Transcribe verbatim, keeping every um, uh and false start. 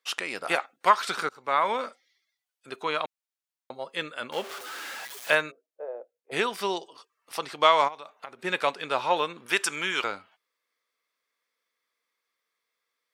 Dus ken je dat? Ja, prachtige gebouwen. En daar kon je allemaal in en op. En uh, heel veel van die gebouwen hadden aan de binnenkant in de hallen witte muren.